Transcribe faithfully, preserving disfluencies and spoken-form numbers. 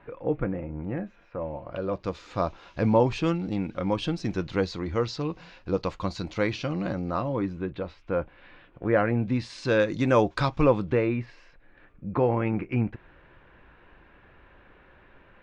opening, yes. So a lot of uh, emotion in emotions in the dress rehearsal, a lot of concentration, and now is the just uh, we are in this uh, you know couple of days going into